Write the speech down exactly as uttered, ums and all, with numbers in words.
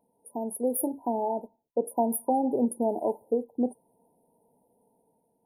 translucent pad, but transformed into an opaque material.